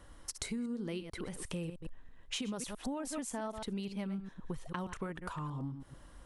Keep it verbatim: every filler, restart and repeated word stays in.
Too late to escape. She must force herself to meet him with outward calm.